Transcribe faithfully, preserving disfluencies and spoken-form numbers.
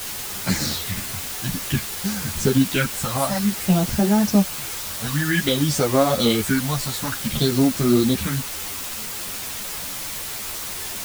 Salut Kat, ça va? Salut, ça va très bien et toi? Ah oui, oui, bah oui, ça va. Euh, c'est moi ce soir qui présente euh, notre